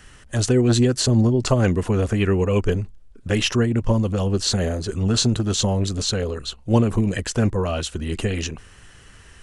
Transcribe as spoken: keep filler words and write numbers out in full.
As there was yet some little time before the theater would open, they strayed upon the velvet sands and listened to the songs of the sailors, one of whom extemporized for the occasion.